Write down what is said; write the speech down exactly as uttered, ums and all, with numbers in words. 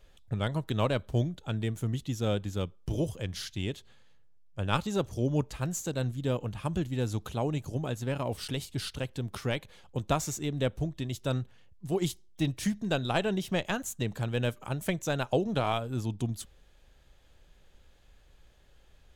Und dann kommt genau der Punkt, an dem für mich dieser, dieser Bruch entsteht. Weil nach dieser Promo tanzt er dann wieder und hampelt wieder so clownig rum, als wäre er auf schlecht gestrecktem Crack. Und das ist eben der Punkt, den ich dann, wo ich den Typen dann leider nicht mehr ernst nehmen kann, wenn er anfängt, seine Augen da so dumm zu...